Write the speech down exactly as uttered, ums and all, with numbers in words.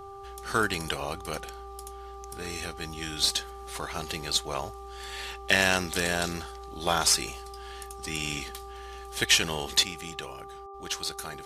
herding dog, but they have been used for hunting as well. And then Lassie, the fictional T V dog, which was a kind of